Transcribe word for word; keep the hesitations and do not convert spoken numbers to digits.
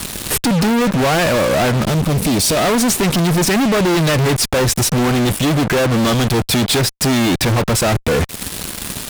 To do it, why? Oh, I'm, I'm confused. So I was just thinking, if there's anybody in that headspace this morning, if you could grab a moment or two just to, to help us out there.